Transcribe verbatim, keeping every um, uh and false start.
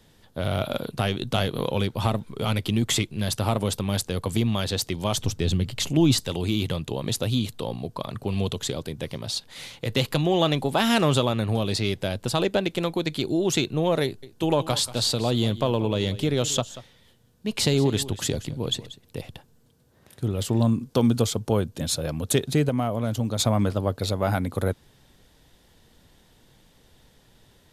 Tai, tai oli har, ainakin yksi näistä harvoista maista, joka vimmaisesti vastusti esimerkiksi luisteluhiihdon tuomista hiihtoon mukaan, kun muutoksia oltiin tekemässä. Et ehkä mulla niinku vähän on sellainen huoli siitä, että salibändikin on kuitenkin uusi nuori tulokas tässä lajien, pallolulajien kirjossa. Miksei uudistuksiakin voisi tehdä? Kyllä, sulla on Tommi tuossa pointtinsa, ja, mutta siitä mä olen sun kanssa samaa mieltä, vaikka sä vähän niin kuin